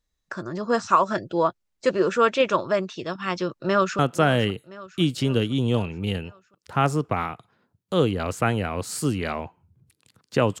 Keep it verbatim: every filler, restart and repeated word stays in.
可能就会好很多。就比如说这种问题的话，就没有说那在易经的应用里面，它是把二爻、三爻、四爻叫